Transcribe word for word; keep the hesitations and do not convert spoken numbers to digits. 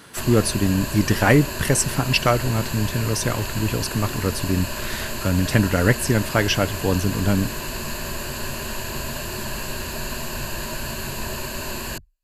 Früher zu den E drei Presseveranstaltungen hatte Nintendo das ja auch durchaus gemacht oder zu den äh, Nintendo Directs, die dann freigeschaltet worden sind und dann